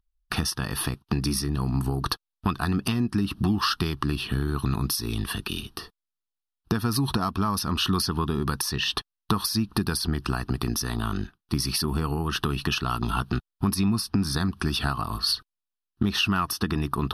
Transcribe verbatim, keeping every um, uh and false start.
Orchestereffekten die Sinne umwogt und einem endlich buchstäblich Hören und Sehen vergeht. Der versuchte Applaus am Schlusse wurde überzischt, doch siegte das Mitleid mit den Sängern, die sich so heroisch durchgeschlagen hatten, und sie mussten sämtlich heraus. Mich schmerzte Genick und